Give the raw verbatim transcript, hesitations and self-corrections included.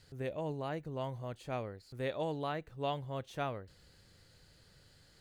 They all like long hot showers. They all like long hot showers.